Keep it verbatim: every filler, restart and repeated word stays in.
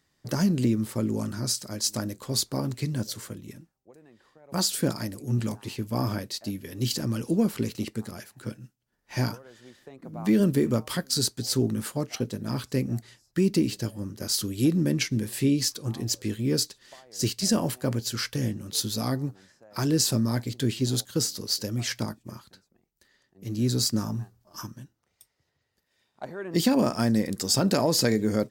dein Leben verloren hast, als deine kostbaren Kinder zu verlieren. Was für eine unglaubliche Wahrheit, die wir nicht einmal oberflächlich begreifen können. Herr, während wir über praxisbezogene Fortschritte nachdenken, bete ich darum, dass du jeden Menschen befähigst und inspirierst, sich dieser Aufgabe zu stellen und zu sagen, alles vermag ich durch Jesus Christus, der mich stark macht. In Jesus' Namen. Amen. Ich habe eine interessante Aussage gehört,